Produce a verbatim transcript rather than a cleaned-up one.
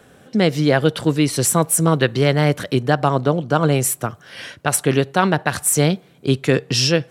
ma vie à retrouver ce sentiment de bien-être et d'abandon dans l'instant, parce que le temps m'appartient et que je